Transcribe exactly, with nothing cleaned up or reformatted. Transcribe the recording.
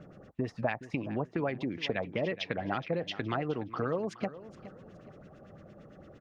this vaccine. What do I do? Should I get it? Should I not get it? Should my little girls get it?